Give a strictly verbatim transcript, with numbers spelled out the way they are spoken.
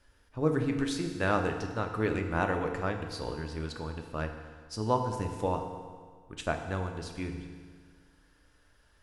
However, he perceived now that it did not greatly matter what kind of soldiers he was going to fight, so long as they fought, which fact no one disputed.